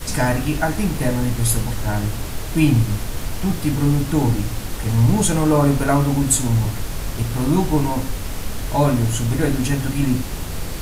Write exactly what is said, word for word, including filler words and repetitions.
scarichi all'interno di questo portale. Quindi tutti i produttori che non usano l'olio per l'autoconsumo e producono olio superiore ai duecento chili